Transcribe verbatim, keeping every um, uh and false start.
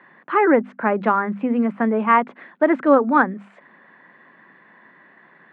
"Pirates!" cried John, seizing a Sunday hat. "Let us go at once."